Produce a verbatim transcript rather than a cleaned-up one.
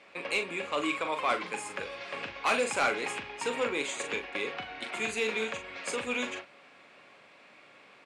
en büyük halı yıkama fabrikasıdır. Alo Servis sıfır beş yüz kırk bir iki yüz elli üç sıfır üç